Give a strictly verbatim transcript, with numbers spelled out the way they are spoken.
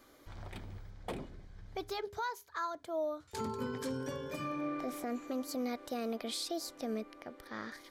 Mit dem Postauto. Das Sandmännchen hat dir eine Geschichte mitgebracht.